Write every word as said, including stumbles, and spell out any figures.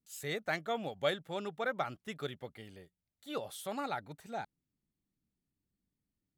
ସେ ତାଙ୍କ mobile phone ଉପରେ ବାନ୍ତି କରିପକେଇଲେ । କି ଅସନା ଲାଗୁଥିଲା!